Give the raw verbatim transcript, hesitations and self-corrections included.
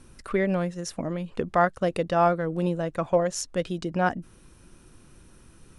queer noises for me, to bark like a dog or whinny like a horse, but he did not